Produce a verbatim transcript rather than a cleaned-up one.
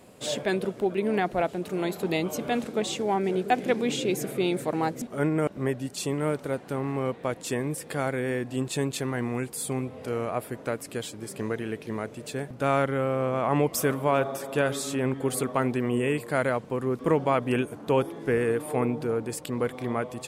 Și pentru public, nu neapărat pentru noi studenții, pentru că și oamenii ar trebui și ei să fie informați. În medicină tratăm pacienți care din ce în ce mai mult sunt afectați chiar și de schimbările climatice, dar am observat chiar și în cursul pandemiei, care a apărut probabil tot pe fond de schimbări climatice,